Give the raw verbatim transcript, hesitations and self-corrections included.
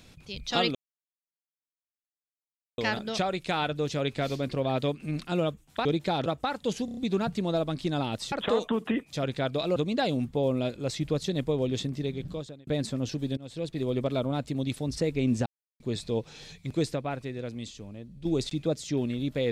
Ciao allora, Riccardo. Ciao Riccardo, ciao Riccardo, ben trovato. Allora, Riccardo, parto subito un attimo dalla panchina Lazio. Parto... Ciao a tutti. Ciao Riccardo. Allora, mi dai un po' la, la situazione, poi voglio sentire che cosa ne pensano subito i nostri ospiti. Voglio parlare un attimo di Fonseca e Inzaghi in, questo, in questa parte di trasmissione. Due situazioni, ripeto,